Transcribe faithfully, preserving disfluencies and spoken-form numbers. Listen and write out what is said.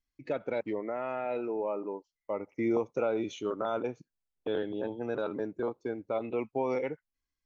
política tradicional o a los partidos tradicionales que venían generalmente ostentando el poder